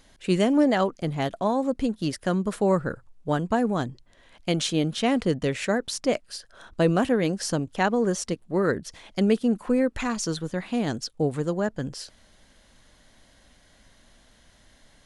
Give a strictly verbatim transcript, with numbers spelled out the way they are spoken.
She then went out and had all the Pinkies come before her, one by one, and she enchanted their sharp sticks by muttering some cabalistic words and making queer passes with her hands over the weapons.